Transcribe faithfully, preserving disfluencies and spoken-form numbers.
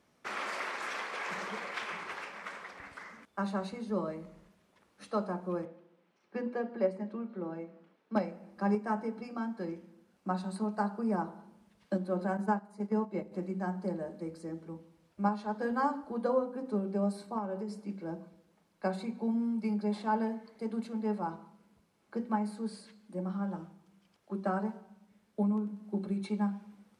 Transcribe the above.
Așa și joi, și tot apoi, cântă plesnetul ploi. Măi, calitate prima întâi, m-aș asorta cu ea, într-o tranzacție de obiecte din dantelă, de exemplu. M-aș atârna cu două gâturi de o sfoară de sticlă, ca și cum din greșeală te duci undeva, cât mai sus de mahala. Cu tare, unul cu pricina,